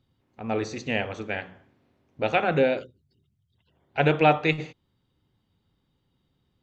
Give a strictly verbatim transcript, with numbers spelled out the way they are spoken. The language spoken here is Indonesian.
analisisnya ya maksudnya. Bahkan ada ada pelatih